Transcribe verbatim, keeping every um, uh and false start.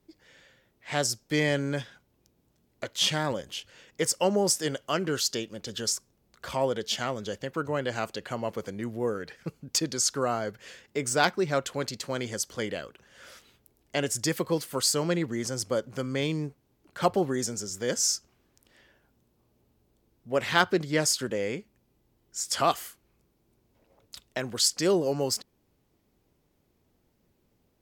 has been a challenge. It's almost an understatement to just call it a challenge. I think we're going to have to come up with a new word to describe exactly how twenty twenty has played out. And it's difficult for so many reasons, but the main couple reasons is this. What happened yesterday is tough. And we're still almost